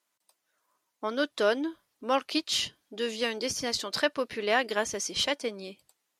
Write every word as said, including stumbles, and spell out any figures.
En automne, Mollkirch devient une destination très populaire grâce à ses châtaigniers.